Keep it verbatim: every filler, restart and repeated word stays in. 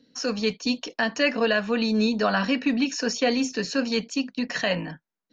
soviétique intègre la Volhynie dans la République socialiste soviétique d'Ukraine.